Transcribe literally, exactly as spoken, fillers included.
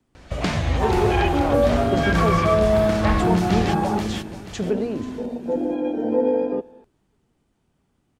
It's because that's what we want to believe.